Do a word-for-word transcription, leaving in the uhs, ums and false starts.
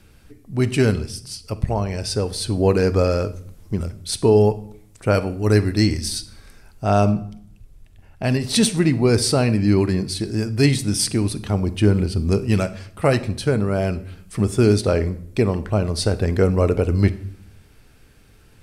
We're journalists applying ourselves to whatever, you know, sport, travel, whatever it is. Um, and it's just really worth saying to the audience, these are the skills that come with journalism, that, you know, Craig can turn around from a Thursday and get on a plane on Saturday and go and write about a